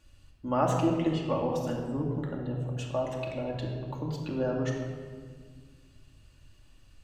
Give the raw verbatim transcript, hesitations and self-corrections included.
Maßgeblich war auch sein Wirken an der von Schwarz geleiteten Kunstgewerbeschule.